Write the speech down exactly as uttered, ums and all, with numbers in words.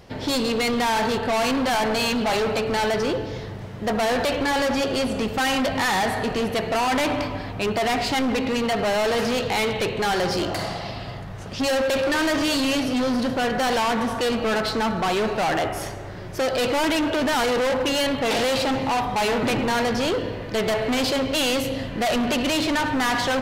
He even uh, he coined the name biotechnology. The biotechnology is defined as it is the product interaction between the biology and technology. Here technology is used for the large scale production of bioproducts. So according to the European Federation of Biotechnology, the definition is the integration of natural